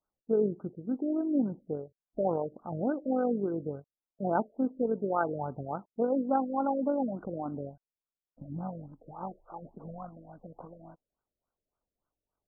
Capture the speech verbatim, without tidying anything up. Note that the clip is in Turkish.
Ve ülkütücü görünmemişti. Boros, ağır oraya yürüdü. Ayak sesleri duvarlarda ve ejderhalarda yankılandı. Umarım tuhaf sanki human muhabbet olmaz.